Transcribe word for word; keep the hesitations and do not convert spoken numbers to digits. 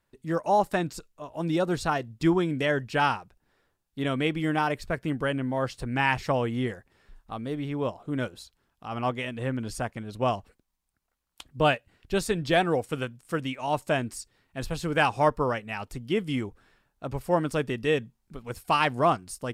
your offense on the other side doing their job. You know, maybe you're not expecting Brandon Marsh to mash all year. Uh, maybe he will. Who knows? Um, and I'll get into him in a second as well. But just in general, for the for the offense, and especially without Harper right now, to give you a performance like they did with five runs, like